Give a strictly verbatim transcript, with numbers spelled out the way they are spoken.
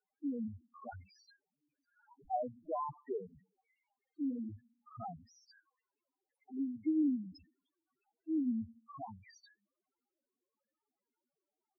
in Christ. Adopted in Christ. Redeemed in Christ.